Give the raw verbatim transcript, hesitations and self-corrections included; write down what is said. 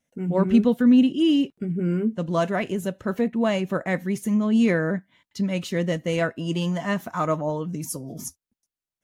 mm-hmm. more people for me to eat. Mm-hmm. The blood right is a perfect way for every single year to make sure that they are eating the F out of all of these souls.